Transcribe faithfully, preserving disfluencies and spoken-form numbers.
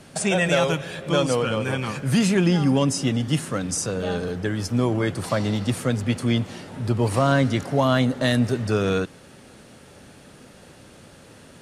Seen any no, other bull no, no, sperm? No, no. No, no. Visually, no. you won't see any difference. Uh, yeah. There is no way to find any difference between the bovine, the equine, and the